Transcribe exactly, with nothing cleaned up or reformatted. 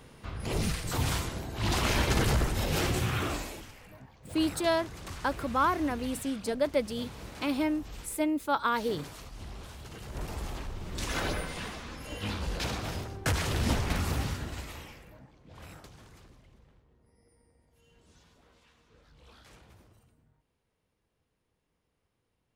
Feature अख़बारनवीसी जगत जी अहम सिन्फ़ आहे।